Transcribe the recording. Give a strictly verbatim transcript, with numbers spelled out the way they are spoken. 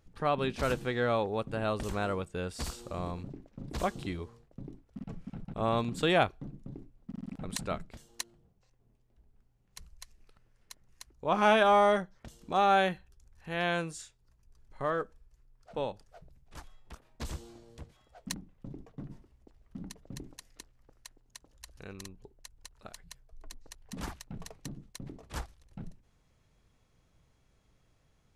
probably try to figure out what the hell's the matter with this. Um, fuck you. Um, so yeah. I'm stuck. Why are my hands purple? And black.